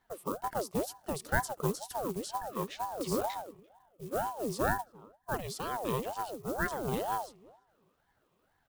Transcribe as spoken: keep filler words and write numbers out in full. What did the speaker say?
Because there's, there's consequences to every single action you take. Well, sir, what do you say, Pegasus? Yes.